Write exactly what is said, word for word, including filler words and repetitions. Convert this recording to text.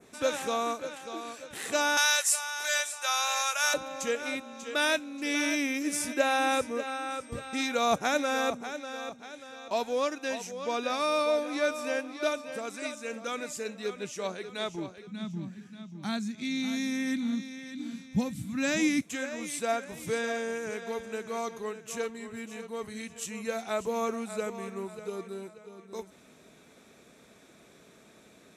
بخواد خصم دارد که این من نیستم پیراهنم آوردش بالای زندان. تازه زندان سندی ابن شاهق نبود، از این حفره‌ای که رو سقفه. گفت نگاه کن چه میبینی؟ گفت هیچی، یه عبا رو زمین افتاده. گفت